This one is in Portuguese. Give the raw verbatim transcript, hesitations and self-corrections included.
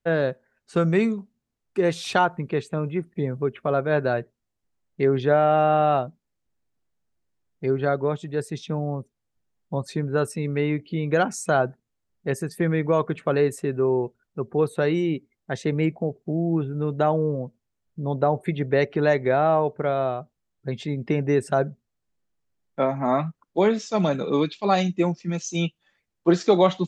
É, sou meio é, chato em questão de filme, vou te falar a verdade. Eu já, eu já gosto de assistir uns, uns filmes assim, meio que engraçado. Esses filmes, igual que eu te falei, esse do, do Poço aí, achei meio confuso, não dá um, não dá um feedback legal pra, pra gente entender, sabe? Aham. Pois é, mano, eu vou te falar, hein, tem um filme assim. Por isso que eu gosto